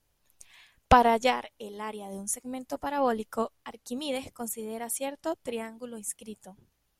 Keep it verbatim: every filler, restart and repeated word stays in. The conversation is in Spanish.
Para hallar el área de un segmento parabólico, Arquímedes considera cierto triángulo inscrito.